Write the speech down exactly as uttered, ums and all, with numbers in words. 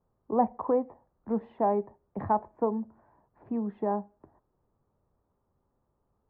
Lecwydd, Rwsiaidd, Uchafswm, Ffiwsia,